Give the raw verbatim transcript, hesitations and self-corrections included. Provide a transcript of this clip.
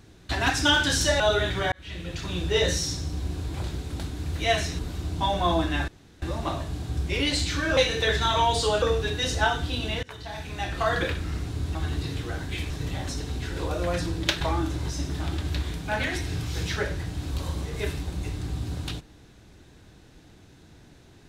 And that's not to say another interaction between this, yes, HOMO and that LUMO. It is true that there's not also a proof that this alkene is attacking that carbon. Dominant interaction. It has to be true, otherwise we wouldn't bond at the same time. Now here's the, the trick. If